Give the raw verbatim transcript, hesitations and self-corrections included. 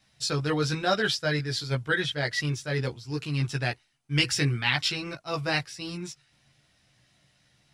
So there was another study, this was a British vaccine study that was looking into that mix and matching of vaccines.